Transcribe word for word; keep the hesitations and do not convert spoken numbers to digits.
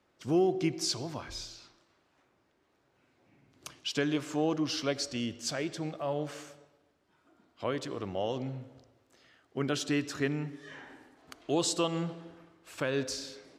Wo gibt's sowas? Stell dir vor, du schlägst die Zeitung auf, heute oder morgen, und da steht drin, Ostern fällt